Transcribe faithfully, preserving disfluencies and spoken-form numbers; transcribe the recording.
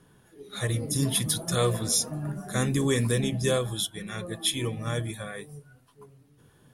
hari byinshi tutavuze, kandi wenda n'ibyavuzwe nta gaciro mwabihaye